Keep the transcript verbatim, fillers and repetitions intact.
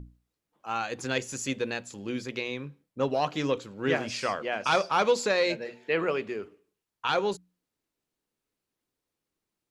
Uh, it's nice to see the Nets lose a game. Milwaukee looks really yes, sharp. Yes, I, I will say yeah, they, they really do. I will.